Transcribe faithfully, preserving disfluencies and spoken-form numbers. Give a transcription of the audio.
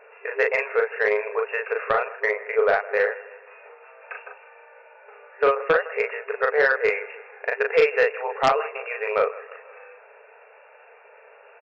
is the info screen, which is the front screen if you go back there. So the first page is the prepare page, and it's the page that you will probably be using most.